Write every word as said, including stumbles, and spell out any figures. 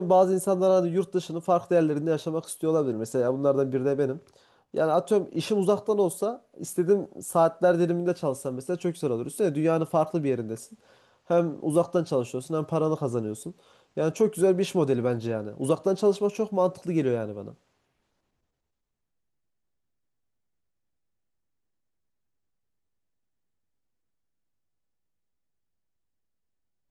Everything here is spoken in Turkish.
bazı insanlar hani yurt dışının farklı yerlerinde yaşamak istiyor olabilir. Mesela bunlardan biri de benim. Yani atıyorum işim uzaktan olsa istediğim saatler diliminde çalışsam mesela çok güzel olur. Üstüne dünyanın farklı bir yerindesin. Hem uzaktan çalışıyorsun hem paranı kazanıyorsun. Yani çok güzel bir iş modeli bence yani. Uzaktan çalışmak çok mantıklı geliyor yani bana.